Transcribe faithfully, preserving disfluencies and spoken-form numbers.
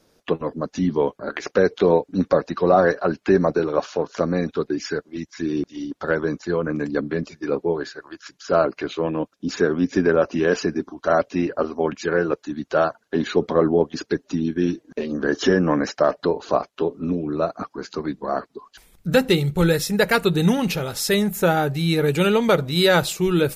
normativo rispetto in particolare al tema del rafforzamento dei servizi di prevenzione negli ambienti di lavoro, i servizi P S A L, che sono i servizi dell'A T S deputati a svolgere l'attività e i sopralluoghi ispettivi, e invece non è stato fatto nulla a questo riguardo. Da tempo il sindacato denuncia l'assenza di Regione Lombardia sul